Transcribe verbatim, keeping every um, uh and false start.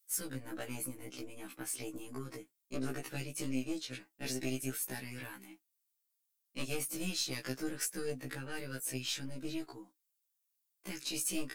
особенно болезненной для меня в последние годы, и благотворительный вечер разбередил старые раны. Есть вещи, о которых стоит договариваться еще на берегу. Так частенько